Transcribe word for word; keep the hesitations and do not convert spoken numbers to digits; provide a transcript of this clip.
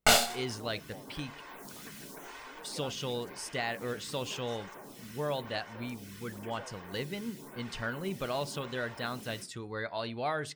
is like the peak social stat or social world that we would want to live in internally, but also there are downsides to it where all you are is